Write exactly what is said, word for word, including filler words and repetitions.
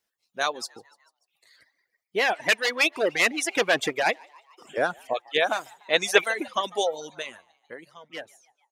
That was cool. Yeah, Henry Winkler, man. He's a convention guy. Yeah. Fuck yeah. And he's a very humble old man. Very humble. Yes.